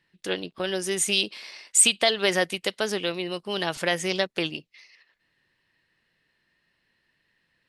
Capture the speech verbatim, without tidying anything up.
electrónico. No sé si, si tal vez a ti te pasó lo mismo con una frase de la peli.